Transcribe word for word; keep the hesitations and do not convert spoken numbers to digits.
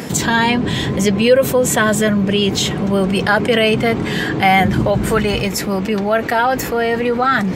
time the beautiful southern bridge will be operated, and hopefully it will be work out for everyone.